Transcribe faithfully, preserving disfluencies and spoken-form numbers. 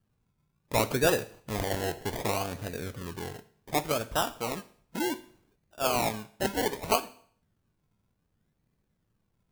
Well, forget it. Talk about a platform. Um,